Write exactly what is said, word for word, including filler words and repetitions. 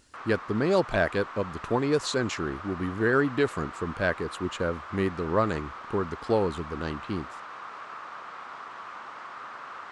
Yet the mail packet of the twentieth century will be very different from packets which have made the running toward the close of the nineteenth.